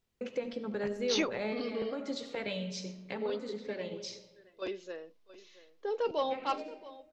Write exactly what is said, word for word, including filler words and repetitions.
que tem aqui no Brasil Tio. é Uhum. muito diferente. É muito Muito diferente. diferente. Pois é. Então tá E bom, o papo, aquele